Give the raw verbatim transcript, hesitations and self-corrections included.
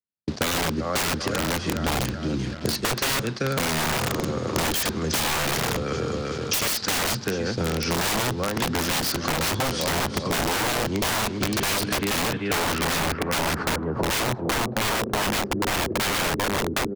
بس это это чистое желание добиться не не